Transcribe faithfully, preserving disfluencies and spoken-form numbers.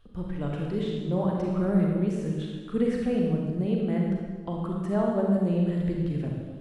Popular tradition, no antiquarian research could explain what the name meant or could tell when the name had been given.